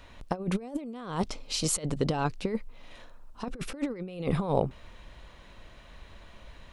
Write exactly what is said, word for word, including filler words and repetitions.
"I would rather not," she said to the doctor. "I prefer to remain at home."